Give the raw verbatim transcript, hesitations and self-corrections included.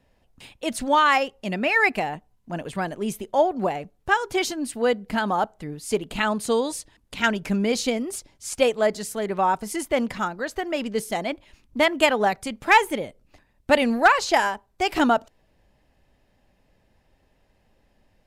It's why in America, when it was run at least the old way, politicians would come up through city councils, county commissions, state legislative offices, then Congress, then maybe the Senate, then get elected president. But in Russia, they come up